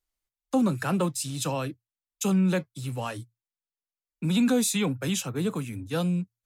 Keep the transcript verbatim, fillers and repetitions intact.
都能揀到自在，盡力而為。唔應該使用比賽嘅一個原因